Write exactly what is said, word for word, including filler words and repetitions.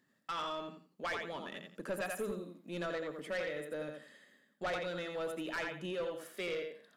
um, white woman, because that's who, you know, they were portrayed as. The white woman was the ideal fit